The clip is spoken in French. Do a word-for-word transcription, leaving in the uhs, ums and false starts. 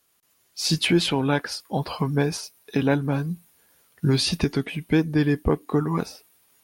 Situé sur l'axe entre Metz et l'Allemagne, le site est occupé dès l'époque gauloise.